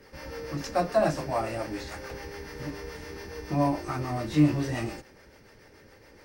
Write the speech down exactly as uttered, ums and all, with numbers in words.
ぶつかったらそこは破いちゃう。もうあの腎不全